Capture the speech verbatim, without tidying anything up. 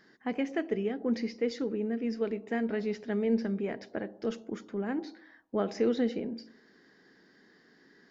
Aquesta tria consisteix sovint a visualitzar enregistraments enviats per actors postulants o els seus agents.